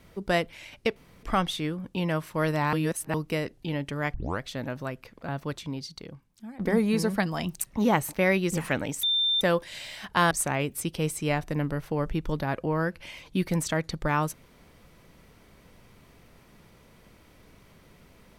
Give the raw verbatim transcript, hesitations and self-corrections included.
but it prompts you, you know, for that. You'll get, you know, direct direction of like of what you need to do. All right. Very mm-hmm. user friendly. Yes, very user friendly. Yeah. So, uh, site C K C F, the number four people dot org. You can start to browse